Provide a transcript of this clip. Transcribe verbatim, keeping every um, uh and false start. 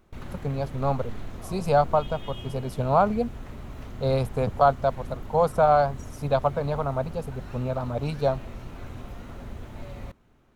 Esto tenía su nombre. Sí, si da falta porque se lesionó a alguien, este, falta por tal cosa. Si la falta venía con amarilla, se le ponía la amarilla.